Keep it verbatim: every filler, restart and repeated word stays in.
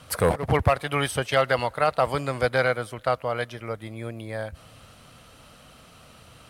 Grupul Partidului Social Democrat, având în vedere rezultatul alegerilor din iunie